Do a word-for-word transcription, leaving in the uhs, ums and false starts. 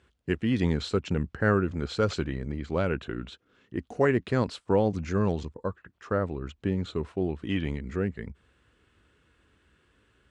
If eating is such an imperative necessity in these latitudes, it quite accounts for all the journals of Arctic travelers being so full of eating and drinking.